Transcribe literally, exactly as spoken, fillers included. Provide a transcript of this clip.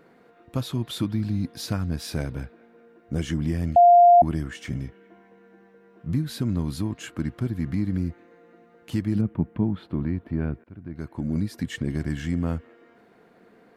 pa so obsodili same sebe na življenje v revščini. Bil sem navzoč pri prvi Birmi, ki je bila po pol stoletja trdega komunističnega režima